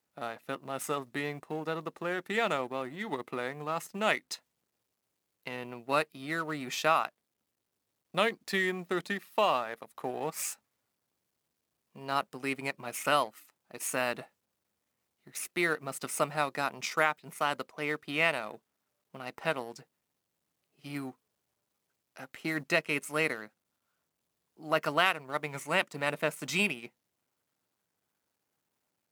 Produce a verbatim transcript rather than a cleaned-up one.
I felt myself being pulled out of the player piano while you were playing last night. In what year were you shot? nineteen thirty-five, of course. Not believing it myself, I said, "Your spirit must have somehow gotten trapped inside the player piano. When I pedaled, you appeared decades later, like Aladdin rubbing his lamp to manifest the genie."